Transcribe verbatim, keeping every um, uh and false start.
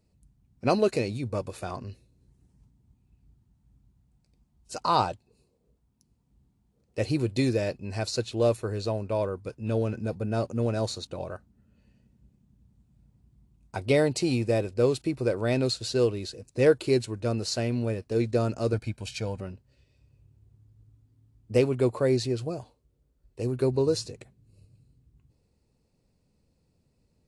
And I'm looking at you, Bubba Fountain. It's odd that he would do that and have such love for his own daughter, but no one, no, but no, no one else's daughter. I guarantee you that if those people that ran those facilities, if their kids were done the same way that they've done other people's children, they would go crazy as well. They would go ballistic.